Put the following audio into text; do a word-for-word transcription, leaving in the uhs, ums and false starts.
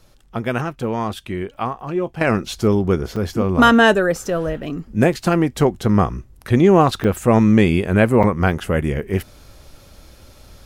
I'm going to have to ask you, are, are your parents still with us? Are they still alive? My mother is still living. Next time you talk to Mum, can you ask her from me and everyone at Manx Radio if